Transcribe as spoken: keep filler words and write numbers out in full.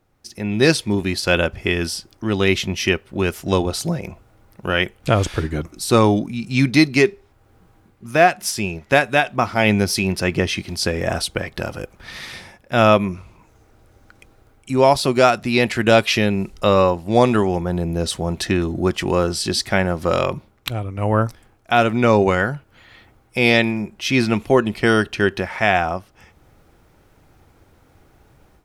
in this movie set up his relationship with Lois Lane, right? That was pretty good. So you did get that scene, that that behind the scenes, I guess you can say, aspect of it. Um, you also got the introduction of Wonder Woman in this one too, which was just kind of uh, out of nowhere. Out of nowhere, and she's an important character to have.